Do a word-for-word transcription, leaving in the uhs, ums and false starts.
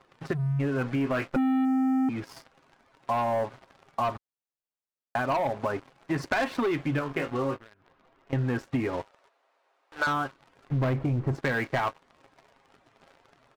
to to be like the piece of um at all, like especially if you don't get Lilligren in this deal. Not liking Kasperi Cap.